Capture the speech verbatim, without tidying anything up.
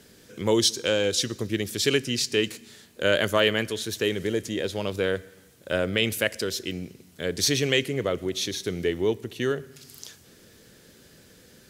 Most uh, supercomputing facilities take uh, environmental sustainability as one of their uh, main factors in uh, decision making about which system they will procure.